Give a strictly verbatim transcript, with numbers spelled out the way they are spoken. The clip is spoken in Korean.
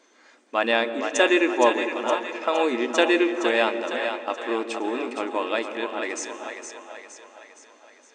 만약 일자리를 구하고 있거나 향후 일자리를 구해야 한다면 앞으로 좋은 결과가 있기를 바라겠습니다.